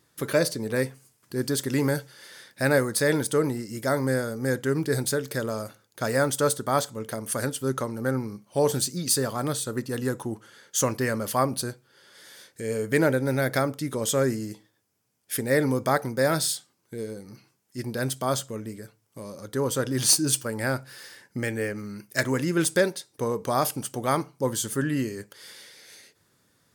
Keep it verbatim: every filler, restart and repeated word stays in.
for Christian i dag. Det, det skal lige med. Han er jo i talende stund i, i gang med, med at dømme det, han selv kalder karrierens største basketballkamp for hans vedkommende mellem Horsens I C og Randers, så vidt jeg lige har kunne sondere mig frem til. Øh, vinderne af den her kamp, de går så i finalen mod Bakken Bears øh, i den danske basketballliga. Og, og det var så et lille sidespring her. Men øh, er du alligevel spændt på, på aftens program, hvor vi selvfølgelig... Øh,